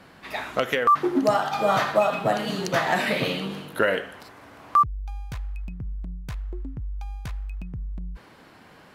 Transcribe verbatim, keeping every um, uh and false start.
Go. Okay. What, what, what, what are you wearing? Great.